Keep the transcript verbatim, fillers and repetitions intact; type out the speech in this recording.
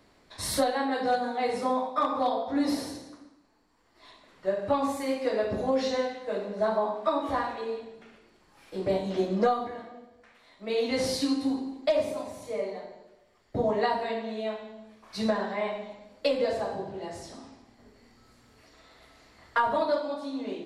Cela me donne raison encore plus de penser que le projet que nous avons entamé, eh bien, il est noble, mais il est surtout essentiel pour l'avenir du marin et de sa population. Avant de continuer,